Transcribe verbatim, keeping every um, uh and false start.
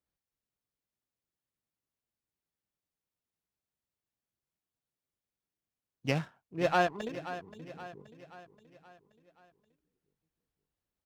Yeah. Yeah, I yeah, I yeah, I